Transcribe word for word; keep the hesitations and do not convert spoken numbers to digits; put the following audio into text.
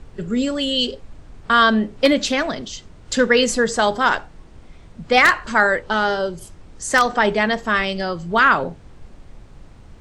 really um, in a challenge to raise herself up. That part of self-identifying of, wow,